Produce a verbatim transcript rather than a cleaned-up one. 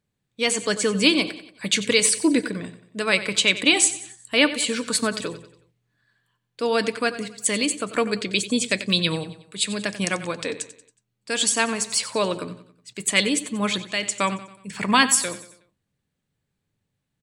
Я заплатил денег, хочу пресс с кубиками, давай качай пресс, а я посижу посмотрю. То адекватный специалист попробует объяснить как минимум, почему так не работает. То же самое с психологом. Специалист может дать вам информацию,